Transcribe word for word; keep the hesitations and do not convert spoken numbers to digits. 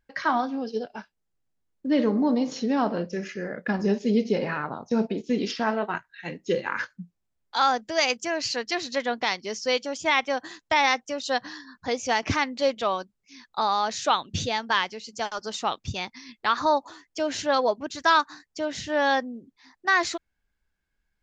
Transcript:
看完了之后觉得啊，那种莫名其妙的，就是感觉自己解压了，就比自己刷个碗还解压。哦，对，就是就是这种感觉，所以就现在就大家就是很喜欢看这种呃爽片吧，就是叫做爽片。然后就是我不知道，就是那说